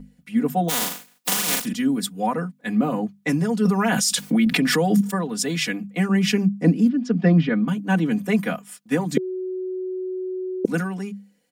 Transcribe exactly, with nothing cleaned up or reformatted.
beautiful lawn. All you have to do is water and mow, and they'll do the rest. Weed control, fertilization, aeration, and even some things you might not even think of. They'll do literally